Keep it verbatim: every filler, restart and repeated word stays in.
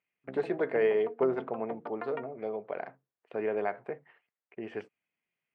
Yo siento que puede ser como un impulso, ¿no? Luego para salir adelante, que dices